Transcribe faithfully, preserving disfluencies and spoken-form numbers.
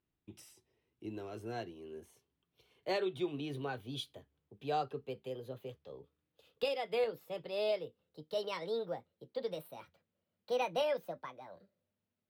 e não as narinas. Era o dilmismo à vista, o pior que o P T nos ofertou. Queira Deus, sempre ele, que queime a língua e tudo dê certo. Queira Deus, seu pagão.